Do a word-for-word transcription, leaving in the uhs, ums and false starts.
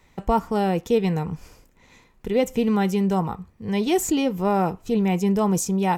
Пахло Кевином. Привет фильму «Один дома». Но если в фильме «Один дома» семья